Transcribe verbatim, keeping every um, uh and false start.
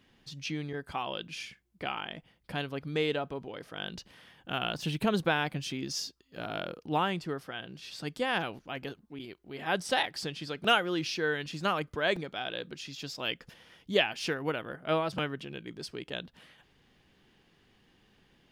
junior college guy, kind of like made up a boyfriend. Uh, so she comes back and she's uh, lying to her friend. She's like, yeah, I guess we, we had sex. And she's like, not really sure. And she's not like bragging about it, but she's just like, yeah, sure, whatever. I lost my virginity this weekend.